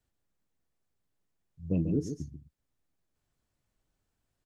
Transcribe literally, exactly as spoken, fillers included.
Benissimo.